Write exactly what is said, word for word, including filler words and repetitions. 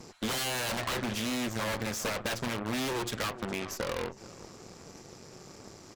Yeah, and R P Gs and all that kind of stuff. That's when it really took off for me. So